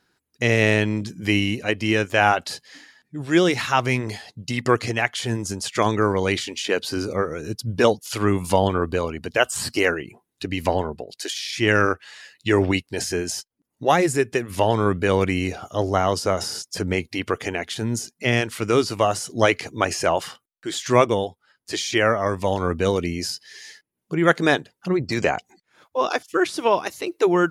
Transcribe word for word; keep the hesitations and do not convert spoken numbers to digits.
and the idea that really having deeper connections and stronger relationships is, or it's built through vulnerability. But that's scary, to be vulnerable, to share your weaknesses. Why is it that vulnerability allows us to make deeper connections? And for those of us like myself who struggle to share our vulnerabilities, what do you recommend? How do we do that? Well, I, first of all, I think the word